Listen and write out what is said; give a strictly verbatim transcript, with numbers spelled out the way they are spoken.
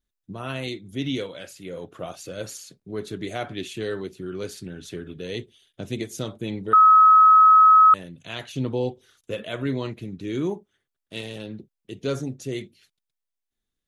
my video S E O process, which I'd be happy to share with your listeners here today. I think it's something very and actionable that everyone can do, and it doesn't take